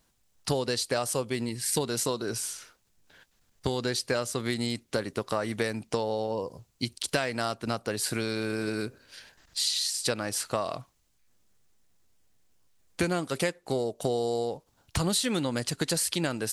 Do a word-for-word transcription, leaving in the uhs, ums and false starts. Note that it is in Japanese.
遠出して遊びに、そうです、そうです。遠出して遊びに行ったりとか、イベント行きたいなってなったりするしじゃないですか。で、なんか結構こう、楽しむのめちゃくちゃ好きなんで